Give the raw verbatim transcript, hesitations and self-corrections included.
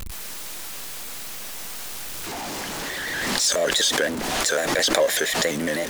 So I just spent uh, best part of fifteen minutes